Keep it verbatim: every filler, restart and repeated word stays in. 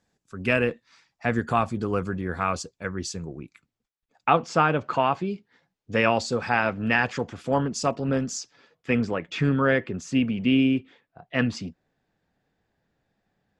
Forget it. Have your coffee delivered to your house every single week. Outside of coffee, they also have natural performance supplements, things like turmeric and C B D, uh, M C